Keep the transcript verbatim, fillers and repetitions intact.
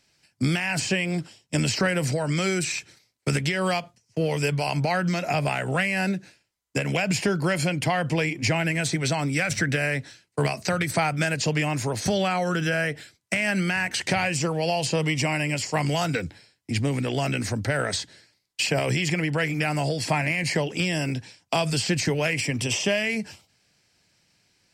massing in the Strait of Hormuz for the gear up for the bombardment of Iran. Then Webster Griffin Tarpley joining us. He was on yesterday for about thirty-five minutes. He'll be on for a full hour today. And Max Kaiser will also be joining us from London. He's moving to London from Paris. So he's going to be breaking down the whole financial end of the situation. To say